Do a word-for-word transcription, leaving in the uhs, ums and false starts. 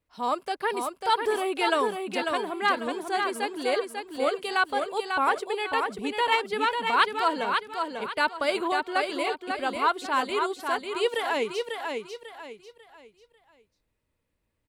हम तखन स्तब्ध रहि गेलहुँ जखन हमरा रूम सर्विसक लेल फोन केला पर ओ पाँच मिनटक भीतर आबि जेबाक बात कहलक। एकटा पैघ होटलक लेल ई प्रभावशाली रूपसँ तीव्र अछि।